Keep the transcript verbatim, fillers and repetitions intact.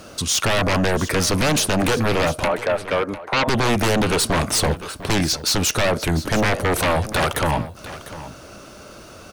subscribe on there, because eventually I'm getting rid of that podcast garden, probably the end of this month. So please subscribe through pinball profile dot com.